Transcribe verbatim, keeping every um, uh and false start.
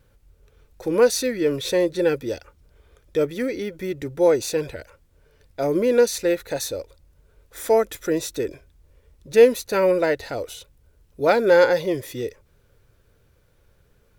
Kumasi Wiemhyɛn Gyinabea, W E B Du Bois Center, Elmina Slave Castle, Fort Princeton, Jamestown Lighthouse, Wana Ahemfie.